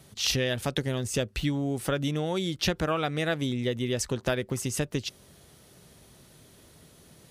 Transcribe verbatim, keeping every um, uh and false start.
c'è il fatto che non sia più fra di noi, c'è però la meraviglia di riascoltare questi sette